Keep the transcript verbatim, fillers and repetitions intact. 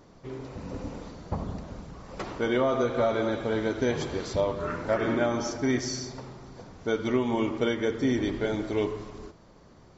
Perioadă care ne pregătește sau care ne-a înscris pe drumul pregătirii pentru